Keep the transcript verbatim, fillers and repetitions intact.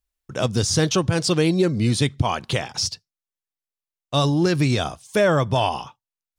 of the Central Pennsylvania Music Podcast. Olivia Faribaugh.